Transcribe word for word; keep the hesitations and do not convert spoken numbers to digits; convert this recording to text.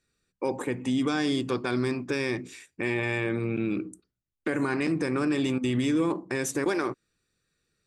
objetiva y totalmente eh, permanente, ¿no? En el individuo. Este, bueno,